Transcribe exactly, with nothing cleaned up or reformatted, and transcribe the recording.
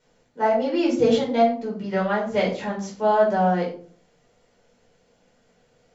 Like maybe you station them to be the ones that transfer the